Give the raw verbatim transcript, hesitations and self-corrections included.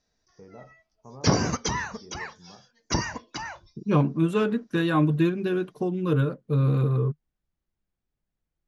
Hocam özellikle yani bu derin devlet konuları e,